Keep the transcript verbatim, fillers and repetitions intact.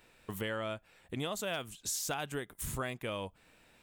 Rivera, and you also have Cedric Franco.